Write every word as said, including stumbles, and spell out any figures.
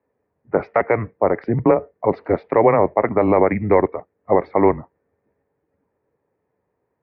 Destaquen, per exemple, els que es troben al Parc del Laberint d'Horta, a Barcelona.